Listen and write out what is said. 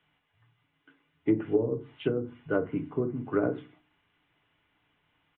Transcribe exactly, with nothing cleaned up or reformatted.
It was just that he couldn't grasp.